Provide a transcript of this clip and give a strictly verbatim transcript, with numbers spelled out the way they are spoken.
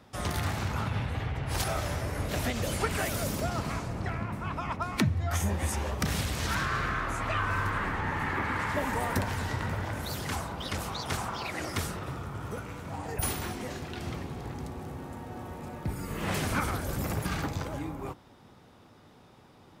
Defender, quickly! Crucial. Bombarder.